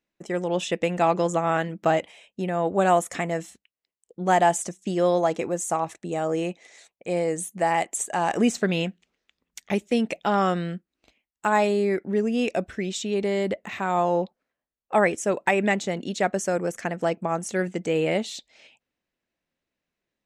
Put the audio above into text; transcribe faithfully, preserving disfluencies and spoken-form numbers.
with your little shipping goggles on. But, you know, what else kind of led us to feel like it was soft B L E is that, uh, at least for me, I think um, I really appreciated how, all right, so I mentioned each episode was kind of like Monster of the Day-ish.